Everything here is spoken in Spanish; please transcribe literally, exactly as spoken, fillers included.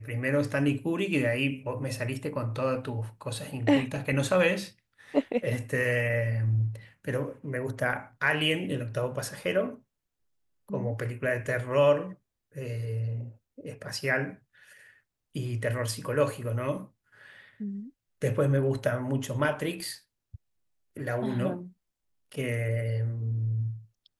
primero Stanley Kubrick y de ahí vos me saliste con todas tus cosas incultas que no sabes. Este, pero me gusta Alien, el octavo pasajero, como película de terror eh, espacial y terror psicológico, ¿no? Mm. Después me gusta mucho Matrix, la Ajá. uno que, mm,